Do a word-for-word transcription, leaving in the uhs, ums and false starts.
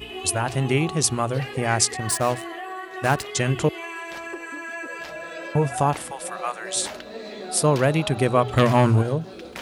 Was that indeed his mother, he asked himself, that gentle, so thoughtful for others, so ready to give up her own will?